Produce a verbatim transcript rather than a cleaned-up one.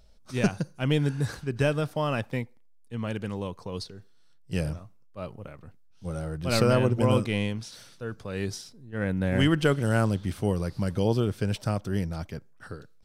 Yeah. I mean, the, the deadlift one, I think it might have been a little closer. Yeah. You know, but whatever. Whatever. Whatever so that would have been World a, Games, third place. You're in there. We were joking around like before. Like my goals are to finish top three and not get hurt.